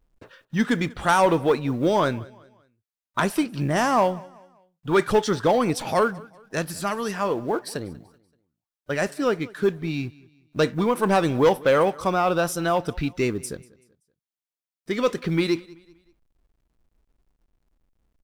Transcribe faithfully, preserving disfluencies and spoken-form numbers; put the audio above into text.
You could be proud of what you won. I think now, the way culture is going, it's hard. That's not really how it works anymore. Like, I feel like it could be, like, we went from having Will Ferrell come out of S N L to Pete Davidson. Think about the comedic